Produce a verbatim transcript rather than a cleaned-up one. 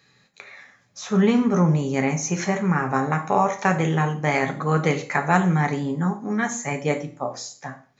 Sull'imbrunire si fermava alla porta dell'albergo del Cavalmarino una sedia di posta.